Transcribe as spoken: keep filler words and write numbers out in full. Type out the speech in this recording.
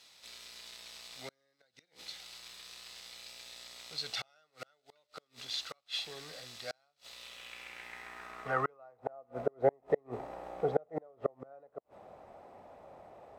when I didn't. There was a time when I welcomed destruction and death. And I realized now that there was anything, there was nothing that was romantic about it.